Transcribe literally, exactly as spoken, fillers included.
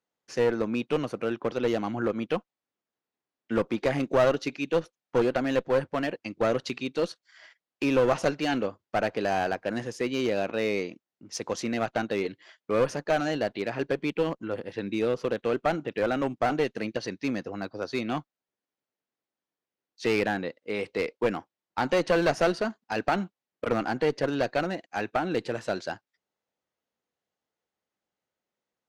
hacer lomito, nosotros el corte le llamamos lomito. Lo picas en cuadros chiquitos, pollo también le puedes poner en cuadros chiquitos y lo vas salteando para que la, la carne se selle y agarre, se cocine bastante bien. Luego esa carne la tiras al pepito, lo encendido sobre todo el pan. Te estoy hablando de un pan de treinta centímetros, una cosa así, ¿no? Sí, grande. Este, bueno, antes de echarle la salsa al pan, perdón, antes de echarle la carne al pan, le echas la salsa.